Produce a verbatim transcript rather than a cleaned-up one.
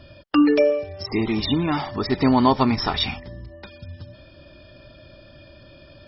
Cerejinha, você tem uma nova mensagem.